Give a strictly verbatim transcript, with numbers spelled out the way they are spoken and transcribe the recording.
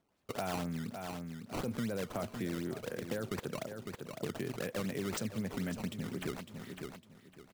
Um, um, something that I talked to a therapist about, which is, and it was something that he mentioned to me, which is,